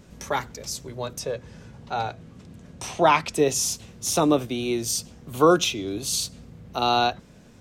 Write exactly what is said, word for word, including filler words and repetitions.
practice. We want to uh, practice some of these virtues uh,